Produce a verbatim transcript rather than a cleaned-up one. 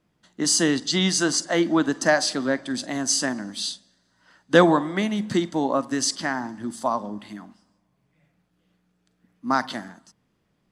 It says, Jesus ate with the tax collectors and sinners. There were many people of this kind who followed him. My kind.